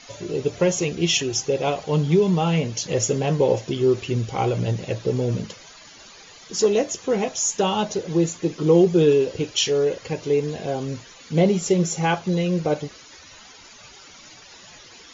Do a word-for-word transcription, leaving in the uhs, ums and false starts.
the pressing issues that are on your mind as a member of the European Parliament at the moment. So let's perhaps start with the global picture, Kathleen. Um, many things happening, but